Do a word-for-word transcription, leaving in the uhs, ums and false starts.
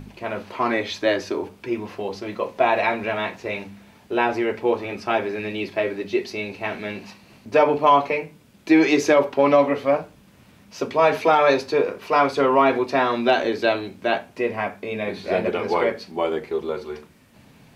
kind of punish their sort of people for. So we've got bad Amdram acting, lousy reporting and typos in the newspaper, the gypsy encampment, double parking, do-it-yourself pornographer, supplied flowers to flowers to a rival town. That is um, that did have you know end up in the script. Why they killed Leslie.